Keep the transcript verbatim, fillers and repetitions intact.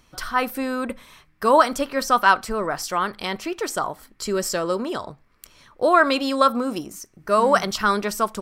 Thai food, go and take yourself out to a restaurant and treat yourself to a solo meal. Or maybe you love movies. Go mm. and challenge yourself to